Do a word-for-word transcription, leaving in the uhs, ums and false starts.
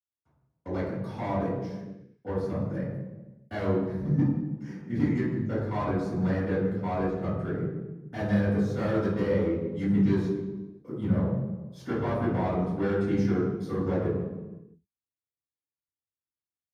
like a cottage or something out. You need to get a cottage, some land out in cottage country, and then at the start of the day, you can just, you know, strip off your bottoms, wear a t-shirt, sort of like a